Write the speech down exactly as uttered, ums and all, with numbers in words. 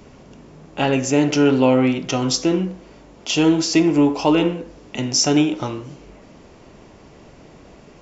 Alexander Laurie Johnston, Cheng Xinru Colin and Sunny Ang